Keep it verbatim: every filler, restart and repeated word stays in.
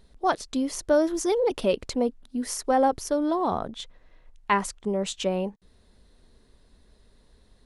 "What do you suppose was in the cake to make you swell up so large?" asked Nurse Jane.